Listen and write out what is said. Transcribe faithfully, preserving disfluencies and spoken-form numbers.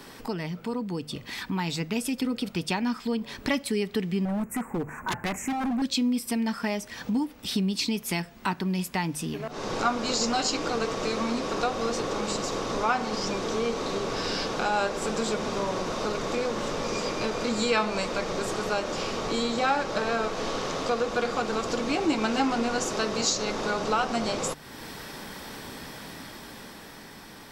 Колеги по роботі. Майже десять років Тетяна Хлонь працює в турбінному цеху, а першим робочим місцем на ХАЕС був хімічний цех атомної станції. Нам більш жіночий колектив, мені подобалося, тому що спілкування, жінки, і е, це дуже було колектив приємний, так би сказати. І я, е, коли переходила в турбінний, мене манило сюди більше якби обладнання.